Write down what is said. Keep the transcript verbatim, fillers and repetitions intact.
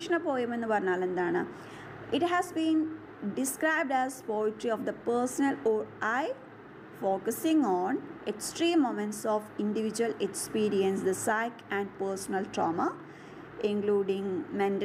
Krishna poem എന്ന് പറഞ്ഞാൽ എന്താണ്? It has been described as poetry of the personal or I focusing on extreme moments of individual experience, the psyche and personal trauma, including mental